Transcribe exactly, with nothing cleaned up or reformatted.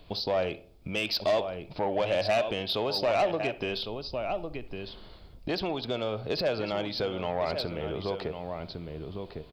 almost like makes up like, for what had happened. So it's like I look at this. So it's like I look at this. This movie's gonna. It has a ninety-seven on Rotten Tomatoes. Okay. On Rotten Tomatoes. Okay.